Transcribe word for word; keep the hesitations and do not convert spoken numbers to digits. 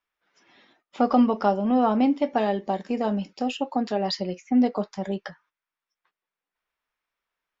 Fue convocado nuevamente para el partido amistoso contra la selección de Costa Rica.